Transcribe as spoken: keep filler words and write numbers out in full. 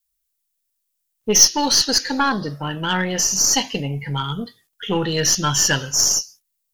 His force was commanded by Marius' second-in-command, Claudius Marcellus.